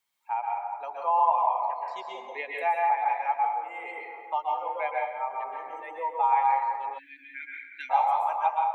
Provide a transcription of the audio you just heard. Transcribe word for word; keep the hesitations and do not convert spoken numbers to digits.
ครับแล้วก็อย่างที่ผมเรียนแจ้งไปนะครับที่ตอนนี้โรงแรมของเรายังไม่มีนโยบายแต่เราสามารถ